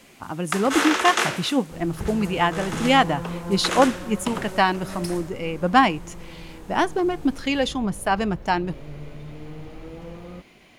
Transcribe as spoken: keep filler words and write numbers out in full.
אבל זה לא בדיוק ככה, כי שוב, הם הפכו מדיאדה לטריאדה. יש עוד יצור קטן וחמוד אה, בבית. ואז באמת מתחיל איזשהו מסע ומתן